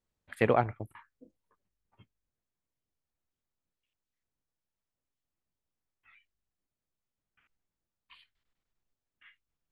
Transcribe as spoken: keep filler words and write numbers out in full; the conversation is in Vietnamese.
chế độ ăn không?